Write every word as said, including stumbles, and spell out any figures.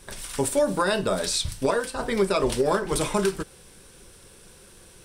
Before Brandeis, wiretapping without a warrant was one hundred percent